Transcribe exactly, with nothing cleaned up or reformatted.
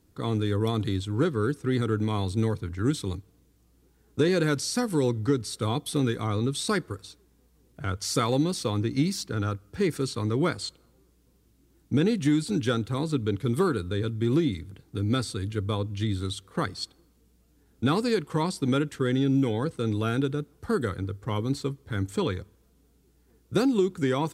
on the Orontes River, three hundred miles north of Jerusalem. They had had several good stops on the island of Cyprus, at Salamis on the east and at Paphos on the west. Many Jews and Gentiles had been converted. They had believed the message about Jesus Christ. Now they had crossed the Mediterranean north and landed at Perga in the province of Pamphylia. Then Luke, the author